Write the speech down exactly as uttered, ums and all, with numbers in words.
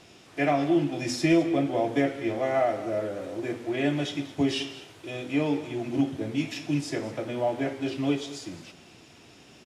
Era aluno do liceu quando o Alberto ia lá a ler poemas e depois ele e um grupo de amigos conheceram também o Alberto nas noites de Sines.